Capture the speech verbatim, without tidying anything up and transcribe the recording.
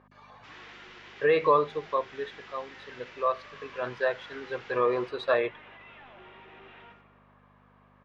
Drake also published accounts in the philosophical Transactions of the Royal Society.